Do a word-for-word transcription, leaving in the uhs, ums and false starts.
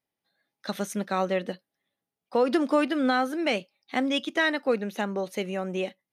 Kafasını kaldırdı. Koydum koydum Nazım Bey. Hem de iki tane koydum sen bol seviyorsun diye.